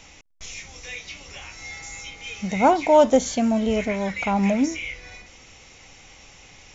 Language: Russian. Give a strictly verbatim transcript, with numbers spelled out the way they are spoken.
два года симулировал кому